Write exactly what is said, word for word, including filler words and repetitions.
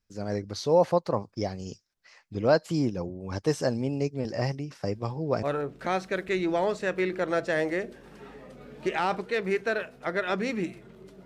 الزمالك، بس هو فترة يعني. دلوقتي لو هتسأل مين نجم الأهلي فيبقى هو أكيد. और खास करके युवाओं से अपील करना चाहेंगे कि आपके भीतर अगर अभी भी